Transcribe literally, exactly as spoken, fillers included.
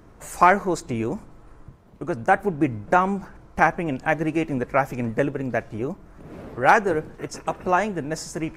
firehose to you, because that would be dumb tapping and aggregating the traffic and delivering that to you. Rather, it's applying the necessary